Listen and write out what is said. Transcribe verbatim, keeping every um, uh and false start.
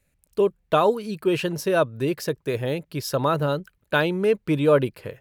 तो tau equation से आप देख सकते हैं कि समाधान टाइम में पीरियॉडिक है।